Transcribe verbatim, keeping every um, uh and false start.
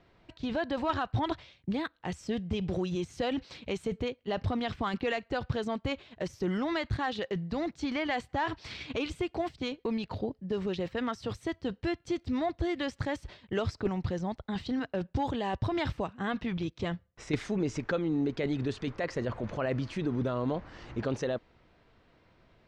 qui va devoir apprendre eh bien, à se débrouiller seul. Et c'était la première fois hein, que l'acteur présentait ce long métrage dont il est la star. Et il s'est confié au micro de Vosges F M hein, sur cette petite montée de stress lorsque l'on présente un film pour la première fois à un public. C'est fou, mais c'est comme une mécanique de spectacle, c'est-à-dire qu'on prend l'habitude au bout d'un moment. Et quand c'est la